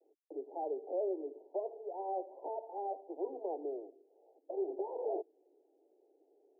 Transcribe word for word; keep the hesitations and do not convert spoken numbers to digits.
It's how his hair and his fuzzy eyes, hot ass room I'm in. Exactly.